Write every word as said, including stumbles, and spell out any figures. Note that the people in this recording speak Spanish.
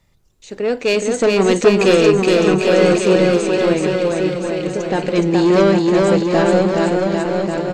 Yo creo que ese es el momento en que uno puede decir, bueno, esto está aprendido y está aceptado.